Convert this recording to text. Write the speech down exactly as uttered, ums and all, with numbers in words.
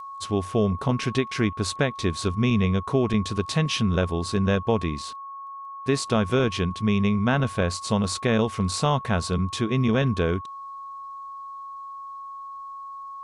will form contradictory perspectives of meaning according to the tension levels in their bodies. This divergent meaning manifests on a scale from sarcasm to innuendo.